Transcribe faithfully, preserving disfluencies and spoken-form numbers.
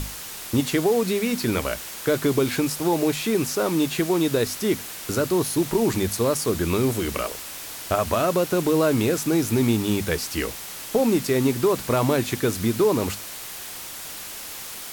Ничего удивительного, как и большинство мужчин, сам ничего не достиг, зато супружницу особенную выбрал. А баба-то была местной знаменитостью. Помните анекдот про мальчика с бидоном,